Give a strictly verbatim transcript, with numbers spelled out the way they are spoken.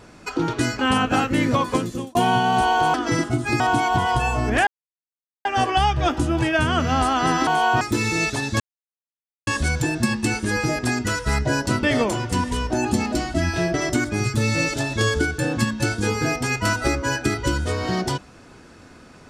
Nada dijo con su voz, pero habló con su mirada. Digo,